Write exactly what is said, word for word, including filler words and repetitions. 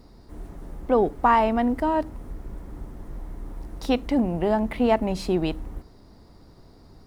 ปลูกไปมันก็คิดถึงเรื่องเครียดในชีวิต